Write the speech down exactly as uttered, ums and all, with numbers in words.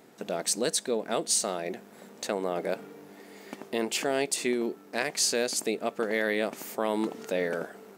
the docks. Let's go outside Telnaga and try to access the upper area from there.